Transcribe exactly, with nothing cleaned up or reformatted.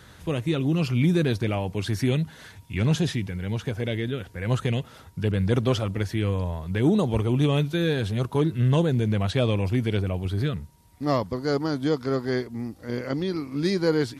Por aquí algunos líderes de la oposición, yo no sé si tendremos que hacer aquello, esperemos que no, de vender dos al precio de uno, porque últimamente, señor Coll, no venden demasiado los líderes de la oposición. No, porque además yo creo que eh, a mí líderes